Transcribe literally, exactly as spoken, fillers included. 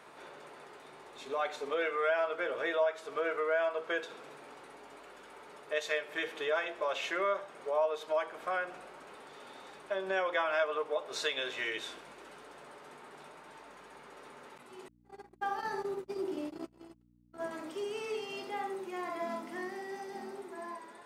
She likes to move around a bit, or he likes to move around a bit. S M fifty-eight by Shure wireless microphone. And now we're going to have a look what the singers use.